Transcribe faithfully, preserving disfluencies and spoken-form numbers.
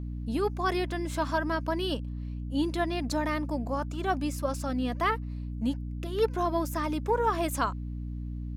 यो पर्यटन सहरमा पनि इन्टरनेट जडानको गति र विश्वसनीयता निकै प्रभावशाली पो रहेछ।